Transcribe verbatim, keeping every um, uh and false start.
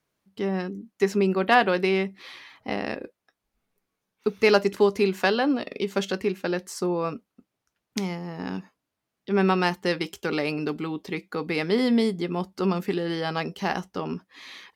det som ingår där då, det är eh, uppdelat i två tillfällen. I första tillfället så eh, ja, men man mäter vikt och längd och blodtryck och B M I, midjemått, och man fyller i en enkät om